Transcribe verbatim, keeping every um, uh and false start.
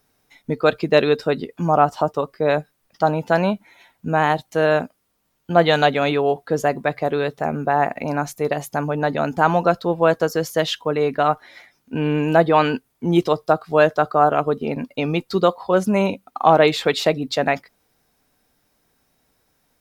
mikor kiderült, hogy maradhatok tanítani, mert nagyon-nagyon jó közegbe kerültem be. Én azt éreztem, hogy nagyon támogató volt az összes kolléga, nagyon nyitottak voltak arra, hogy én, én mit tudok hozni, arra is, hogy segítsenek.